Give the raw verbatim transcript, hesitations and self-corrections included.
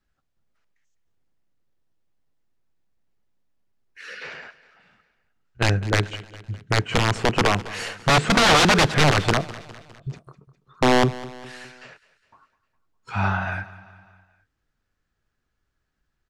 네, 맥주, 맥주랑 소주랑. 아, 술을 애들이 제일 마시나? 그, 아,